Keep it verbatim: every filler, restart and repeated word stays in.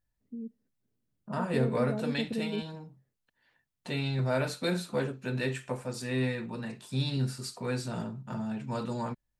Isso. Ah, e Outro agora legal de também aprender. tem, tem várias coisas que você pode aprender, tipo, a fazer bonequinhos, essas coisas, a, a irmã de um amigo.